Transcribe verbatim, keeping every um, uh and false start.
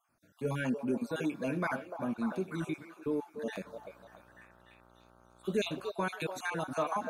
điều hành đường dây đánh bạc bằng hình thức ghi lô đề. Số tiền cơ quan điều tra làm rõ